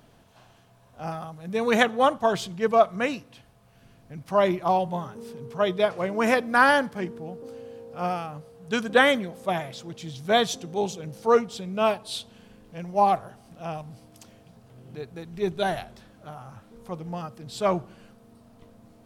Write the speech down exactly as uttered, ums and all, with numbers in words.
Um, and then we had one person give up meat and pray all month and prayed that way. And we had nine people uh, do the Daniel fast, which is vegetables and fruits and nuts and water, um, that, that did that uh, for the month. And so